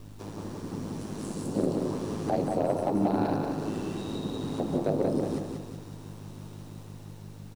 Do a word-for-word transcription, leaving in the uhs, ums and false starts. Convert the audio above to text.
ไปขอขมาพระพุทธเจ้า